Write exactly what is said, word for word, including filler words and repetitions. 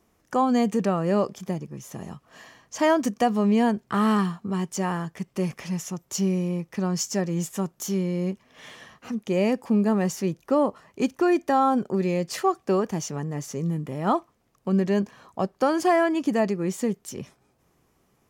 꺼내들어요 기다리고 있어요. 사연 듣다 보면 아 맞아 그때 그랬었지 그런 시절이 있었지 함께 공감할 수 있고 잊고 있던 우리의 추억도 다시 만날 수 있는데요. 오늘은 어떤 사연이 기다리고 있을지